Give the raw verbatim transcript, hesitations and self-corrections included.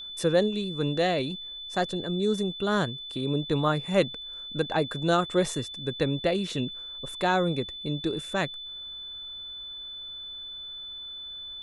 Suddenly one day, such an amusing plan came into my head that I could not resist the temptation of carrying it into effect.